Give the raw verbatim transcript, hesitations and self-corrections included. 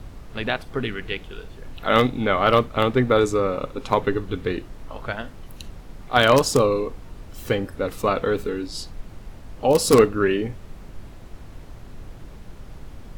Like, that's pretty ridiculous here. I don't know. I don't I don't think that is a, a topic of debate. Okay. I also think that flat earthers also agree